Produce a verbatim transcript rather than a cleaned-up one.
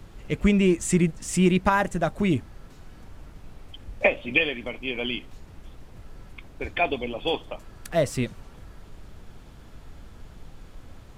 e quindi si, ri- si riparte da qui. Eh, si deve ripartire da lì. Peccato per la sosta. Eh sì.